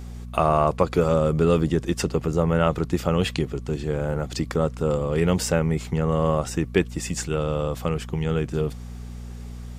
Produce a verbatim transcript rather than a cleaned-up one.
A pak bylo vidět i, co to znamená pro ty fanoušky, protože například jenom jsem jich mělo asi pět tisíc fanoušků měli